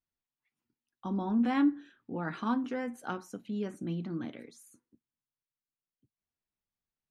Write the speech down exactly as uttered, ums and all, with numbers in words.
Among them were hundreds of Sophia's maiden letters.